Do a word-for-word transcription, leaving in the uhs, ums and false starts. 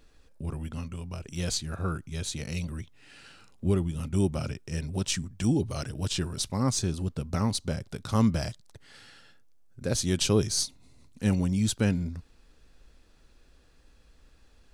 What are we going to do about it? Yes, you're hurt. Yes, you're angry. What are we going to do about it? And what you do about it, what your response is, with the bounce back, the comeback, that's your choice. And when you spend